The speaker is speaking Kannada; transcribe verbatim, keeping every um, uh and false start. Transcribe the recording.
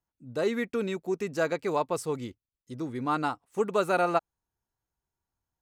ದಯ್ವಿಟ್ಟು ನೀವ್ ಕೂತಿದ್ ಜಾಗಕ್ಕೆ ವಾಪಸ್ ಹೋಗಿ. ಇದು ವಿಮಾನ, ಫುಡ್ ಬಜ಼ಾರ್ ಅಲ್ಲ!